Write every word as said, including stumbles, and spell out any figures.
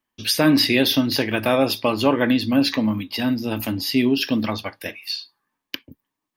Les substàncies són secretades pels organismes com a mitjans defensius contra els bacteris.